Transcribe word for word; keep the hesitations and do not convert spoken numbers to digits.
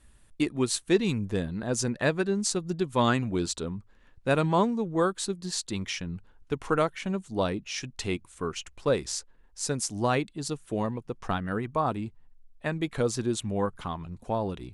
It was fitting, then, as an evidence of the divine wisdom, that among the works of distinction the production of light should take first place, since light is a form of the primary body, and because it is more common quality.